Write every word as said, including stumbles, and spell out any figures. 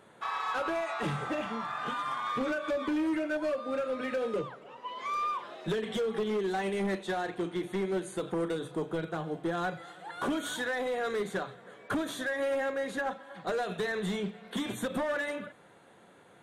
अबे पूरा कंप्लीट होने को पूरा कंप्लीट होने दो। लड़कियों के लिए लाइनें हैं चार, क्योंकि फीमेल सपोर्टर्स को करता हूं प्यार। खुश रहे हमेशा, खुश रहे हमेशा। I love them, G. Keep supporting.